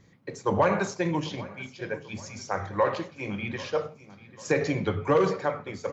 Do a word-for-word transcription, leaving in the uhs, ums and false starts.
It's the one distinguishing feature that we see psychologically in leadership, setting the growth companies